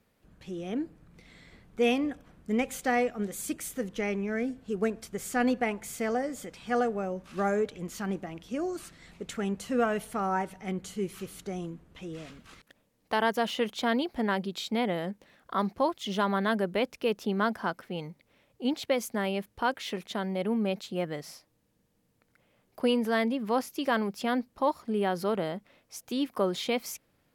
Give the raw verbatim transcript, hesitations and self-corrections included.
p m. Then, the next day, on the sixth of January, he went to the Sunnybank Cellars at Helliwell Road in Sunnybank Hills between two oh five and two fifteen p m. Տարածաշրջանի բնակիչները ամբողջ ժամանակը պետք է թիմակ հագվին, ինչպես նաև փակ շրջաններու մեջ ևս։ Քուինզլենդի ոստիկանության փոխլիազորը Ստիվ Գոլշևսկի